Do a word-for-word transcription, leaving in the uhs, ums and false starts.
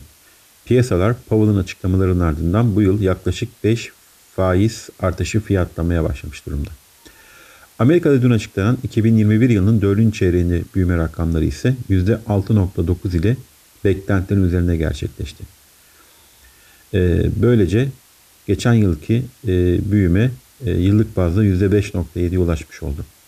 Piyasalar Powell'ın açıklamalarının ardından bu yıl yaklaşık beş faiz artışı fiyatlamaya başlamış durumda. Amerika'da dün açıklanan iki bin yirmi bir yılının dördüncü çeyreğinde büyüme rakamları ise yüzde altı nokta dokuz ile beklentilerin üzerinde gerçekleşti. Ee, böylece geçen yılki e, büyüme e, yıllık bazda yüzde beş nokta yediye ulaşmış oldu.